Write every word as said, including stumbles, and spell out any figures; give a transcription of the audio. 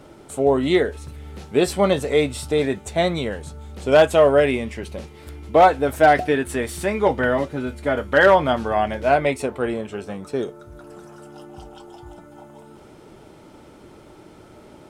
four years. This one is age stated ten years. So that's already interesting. But the fact that it's a single barrel, because it's got a barrel number on it, that makes it pretty interesting too.